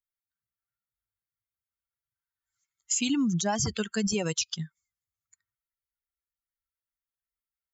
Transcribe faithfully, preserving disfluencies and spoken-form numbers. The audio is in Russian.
фильм в джазе только девочки